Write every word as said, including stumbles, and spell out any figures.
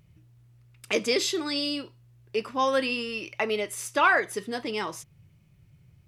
Additionally, equality, I mean, it starts, if nothing else,